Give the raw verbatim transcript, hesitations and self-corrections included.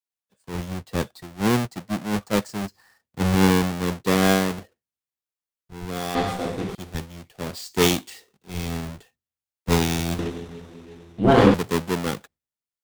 for U T E P to win, to beat North Texas. And then my dad lost. I think he had Utah State, and they won, but they did not